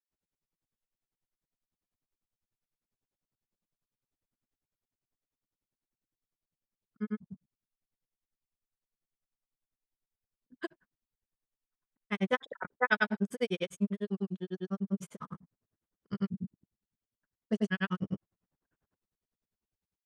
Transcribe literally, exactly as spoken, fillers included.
嗯。哎，家长让自己也心知肚明就是这么想。嗯。会想让